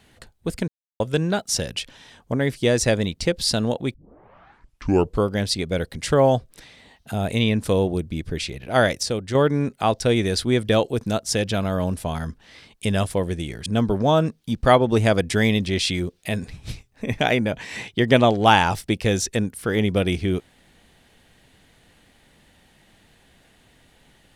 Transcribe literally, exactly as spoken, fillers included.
with control of the nutsedge. Wondering if you guys have any tips on what we to our programs to get better control. Uh, any info would be appreciated. All right, so Jordan, I'll tell you this. We have dealt with nutsedge on our own farm enough over the years. Number one, you probably have a drainage issue, and I know you're going to laugh because, and for anybody who